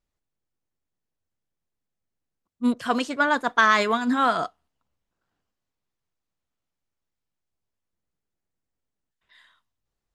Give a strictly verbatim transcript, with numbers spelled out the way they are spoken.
อืมเขาไม่คิดว่าเราจะไปว่างั้นเถอะ